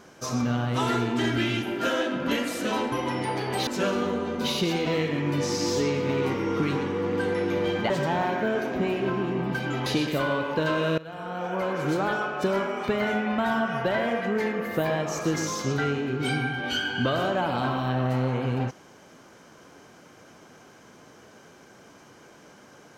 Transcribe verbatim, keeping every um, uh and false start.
Underneath the mistletoe, she didn't see me creep to have a peek. She thought that I was locked up in my bedroom fast asleep, but I